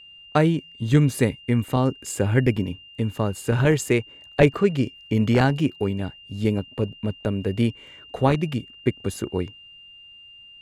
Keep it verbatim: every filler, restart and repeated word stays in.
ꯑꯩ ꯌꯨꯝꯁꯦ ꯏꯝꯐꯥꯜ ꯁꯍꯔꯗꯒꯤꯅꯤ ꯏꯝꯐꯥꯜ ꯁꯍꯔꯁꯦ ꯑꯩꯈꯣꯏꯒꯤ ꯏꯟꯗꯤꯌꯥꯒꯤ ꯑꯣꯏꯅ ꯌꯦꯡꯉꯛꯄ ꯃꯇꯝꯗꯗꯤ ꯈ꯭ꯋꯥꯏꯗꯒꯤ ꯄꯤꯛꯄꯁꯨ ꯑꯣꯏ꯫